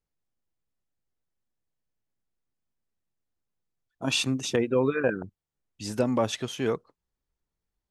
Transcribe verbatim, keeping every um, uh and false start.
Ha, şimdi şeyde oluyor ya. Bizden başkası yok.